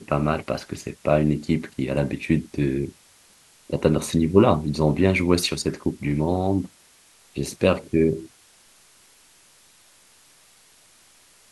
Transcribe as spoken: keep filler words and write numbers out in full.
pas mal parce que c'est pas une équipe qui a l'habitude de d'atteindre ce niveau-là. Ils ont bien joué sur cette Coupe du Monde. J'espère que